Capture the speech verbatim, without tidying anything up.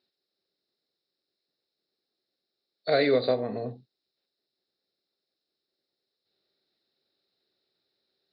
ايوه طبعا اه.